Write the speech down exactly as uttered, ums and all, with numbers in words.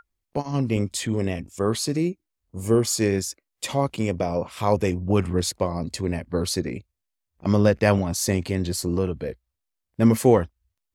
responding to an adversity versus talking about how they would respond to an adversity. I'm going to let that one sink in just a little bit. Number four,